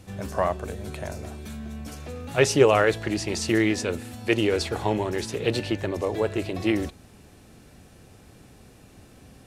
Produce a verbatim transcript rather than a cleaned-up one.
and property in Canada. I C L R is producing a series of videos for homeowners to educate them about what they can do